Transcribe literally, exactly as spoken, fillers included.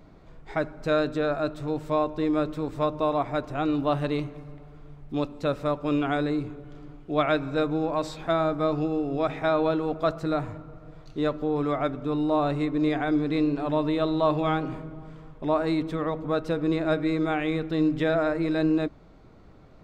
حتى جاءته فاطمة فطرحت عن ظهره، متفق عليه. وعذبوا أصحابه وحاولوا قتله. يقول عبد الله بن عمرو رضي الله عنه: رأيت عقبة بن أبي معيط جاء إلى النبي